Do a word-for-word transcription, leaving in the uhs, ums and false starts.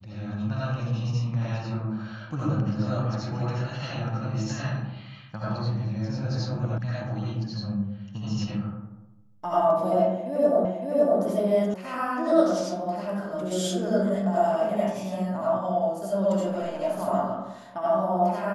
对，你帮他练习应该就不冷不热，还是不会特太阳特别晒，然后就觉得这个生活应该不会这种天气结合。啊，不会，因为我因为我们这边它热的时候，它可能就湿了那呃一两天，然后之后就会凉爽了，然后它